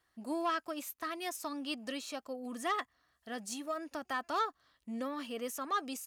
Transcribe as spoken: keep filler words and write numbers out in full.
गोवाको स्थानीय सङ्गीत दृश्यको ऊर्जा र जीवन्तता त नहेरेसम्म विस्मय